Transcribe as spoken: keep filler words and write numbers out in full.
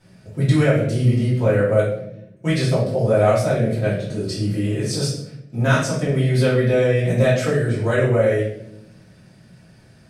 We do have a D V D player, but we just don't pull that out. It's not even connected to the T V. It's just not something we use every day, and that triggers right away